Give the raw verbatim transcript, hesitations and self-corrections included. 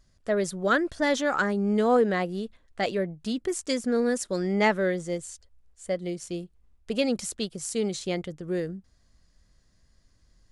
There is one pleasure I know, Maggie, that your deepest dismalness will never resist, said Lucy, beginning to speak as soon as she entered the room.